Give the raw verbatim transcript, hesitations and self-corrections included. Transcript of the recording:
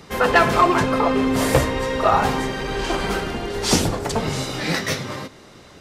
But I found my copy. God.